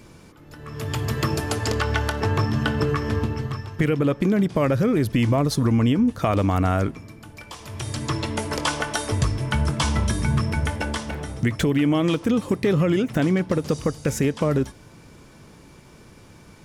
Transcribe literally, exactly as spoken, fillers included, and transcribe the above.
பிரபல பின்னணி பாடகர் எஸ் பி பாலசுப்ரமணியம் காலமானார். விக்டோரியா மாநிலத்தில் ஹோட்டல்களில் தனிமைப்படுத்தப்பட்ட செயற்பாடு